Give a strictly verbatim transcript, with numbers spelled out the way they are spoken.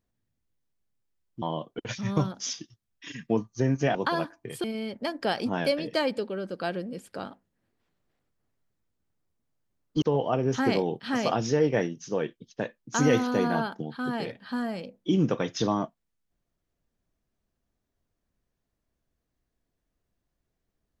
まあ、羨まあしい。もう全然会うことなあ、くて。そえーなんか行ってみはい。たいところとかあるんですか？と、あれですけはい、ど、そう、アはい。ジア以外一度行きたい、次は行きたいなとああ、思ってはい、て、はい。インドが一番、